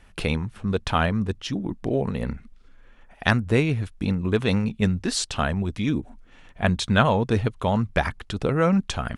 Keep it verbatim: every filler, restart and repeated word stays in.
came from the time that you were born in, and they have been living in this time with you, and now they have gone back to their own time.